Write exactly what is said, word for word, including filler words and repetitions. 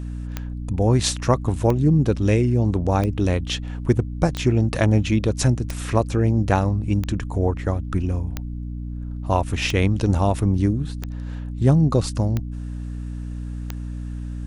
The boy struck a volume that lay on the wide ledge with a petulant energy that sent it fluttering down into the courtyard below. Half ashamed and half amused, young Gaston